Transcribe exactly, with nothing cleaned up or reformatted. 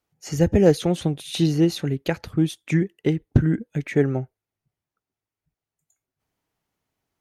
Ces appellations sont utilisées sur les cartes russes du et plus actuellement.